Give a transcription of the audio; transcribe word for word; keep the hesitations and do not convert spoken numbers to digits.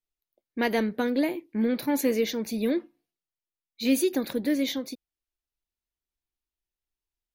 Madame Pinglet, montrant ses échantillons. — J'hésite entre deux échantillons.